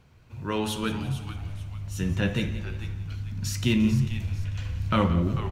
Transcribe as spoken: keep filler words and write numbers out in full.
rosewood, synthetic, skin, herbal.